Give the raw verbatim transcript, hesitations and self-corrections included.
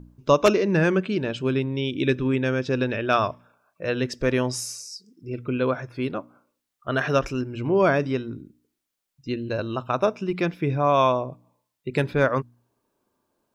الداتا لانها ما كايناش. ولاني الا دوينا مثلا على الاكسبيريونس ديال كل واحد فينا، انا حضرت المجموعه ديال ديال اللقطات اللي كان فيها اللي كان فيها